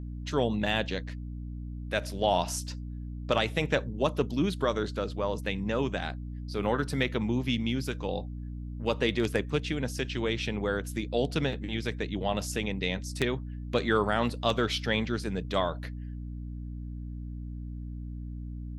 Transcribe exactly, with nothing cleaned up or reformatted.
natural magic that's lost. But I think that what the Blues Brothers does well is they know that. So in order to make a movie musical, what they do is they put you in a situation where it's the ultimate music that you want to sing and dance to, but you're around other strangers in the dark.